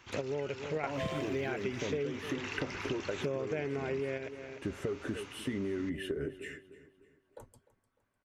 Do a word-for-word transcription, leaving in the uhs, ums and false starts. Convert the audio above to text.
a load of crap from the I D C. So then I... Uh, to focused senior research.